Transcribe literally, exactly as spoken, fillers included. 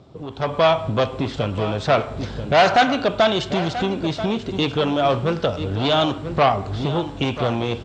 थप्पा बत्तीस रन जोड़ने साल राजस्थान के कप्तान स्टीव स्मिथ एक रन में आउट भेल तो रियान पराग एक रन में